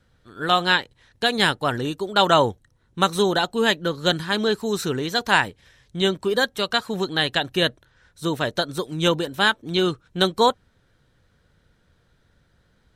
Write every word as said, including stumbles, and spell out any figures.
Lo ngại, các nhà quản lý cũng đau đầu. Mặc dù đã quy hoạch được gần hai mươi khu xử lý rác thải, nhưng quỹ đất cho các khu vực này cạn kiệt, dù phải tận dụng nhiều biện pháp như nâng cốt,